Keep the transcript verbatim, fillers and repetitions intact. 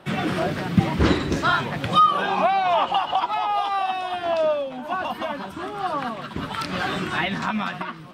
Oh, was für ein Tor! Ein Hammer!